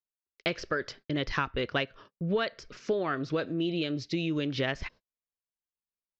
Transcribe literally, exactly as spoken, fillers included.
expert in a topic? Like, what forms, what mediums do you ingest?